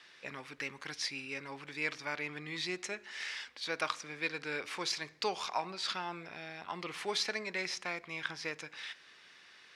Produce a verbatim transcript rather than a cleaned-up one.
En over democratie en over de wereld waarin we nu zitten. Dus wij dachten, we willen de voorstelling toch anders gaan, uh, andere voorstellingen in deze tijd neer gaan zetten.